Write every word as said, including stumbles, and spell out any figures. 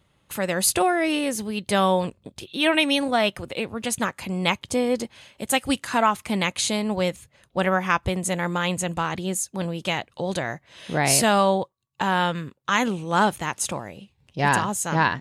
for their stories. We don't, you know what I mean? Like, it, we're just not connected. It's like we cut off connection with whatever happens in our minds and bodies when we get older. Right. So um, I love that story. Yeah. It's awesome. Yeah.